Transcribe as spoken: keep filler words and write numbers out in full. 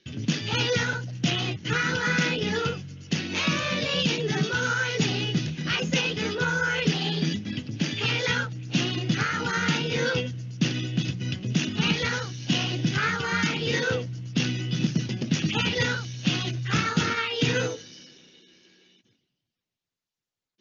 Hello, and how are you? Early in the morning, I say good morning. Hello, and how are you? Hello, and how are you? Hello, and how are you?